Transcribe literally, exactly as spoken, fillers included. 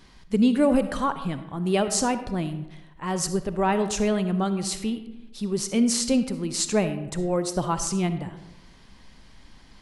The Negro had caught him on the outside playing, as with the bridle trailing among his feet, he was instinctively straying towards the hacienda.